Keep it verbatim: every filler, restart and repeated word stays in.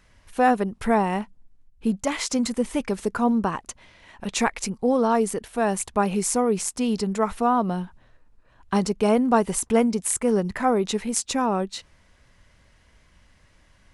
fervent prayer, he dashed into the thick of the combat, attracting all eyes at first by his sorry steed and rough armour, and again by the splendid skill and courage of his charge.